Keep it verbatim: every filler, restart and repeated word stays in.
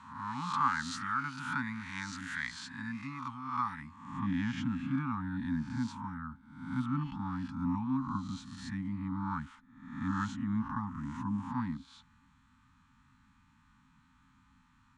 are all times the art of defending the hands and face, and indeed the whole body, from the action of heated iron and intense fire, has been applied to the nobler purpose of saving human life and rescuing property from the flames.